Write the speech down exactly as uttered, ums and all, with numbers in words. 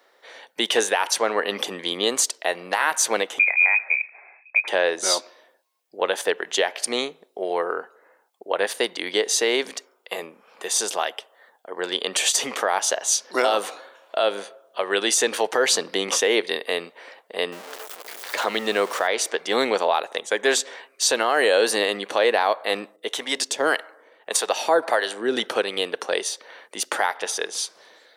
because that's when we're inconvenienced, and that's when it can get messy. Because no. what if they reject me, or what if they do get saved? And this is like a really interesting process yeah. of of a really sinful person being saved and, and and coming to know Christ, but dealing with a lot of things. Like there's scenarios, and, and you play it out, and it can be a deterrent. And so the hard part is really putting into place these practices.